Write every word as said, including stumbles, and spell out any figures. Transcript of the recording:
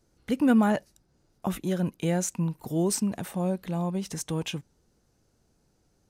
Blicken wir mal auf Ihren ersten großen Erfolg, glaube ich, das Deutsche